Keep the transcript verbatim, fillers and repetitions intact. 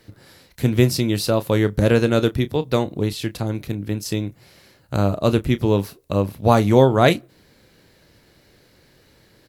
convincing yourself why you're better than other people. Don't waste your time convincing uh, other people of, of why you're right.